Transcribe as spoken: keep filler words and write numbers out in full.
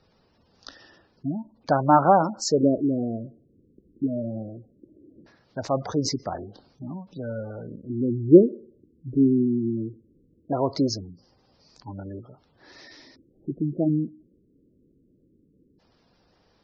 Hein? Tamara, c'est le, le, le, la femme principale, hein? le, le lieu de l'érotisme en livre. C'est une femme